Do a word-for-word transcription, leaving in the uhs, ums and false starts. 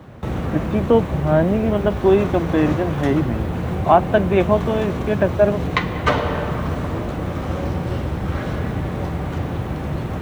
इसकी तो कहानी की मतलब कोई कंपैरिजन है ही नहीं, आज तक देखो तो इसके टक्कर